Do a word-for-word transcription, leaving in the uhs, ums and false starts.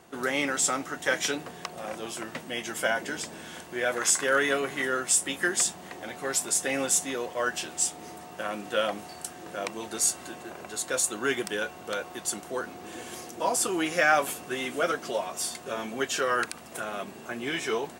Rain or sun protection, uh, those are major factors. We have our stereo here speakers, and of course the stainless steel arches. And um, uh, we'll dis discuss the rig a bit, but it's important. Also, we have the weather cloths, um, which are um, unusual.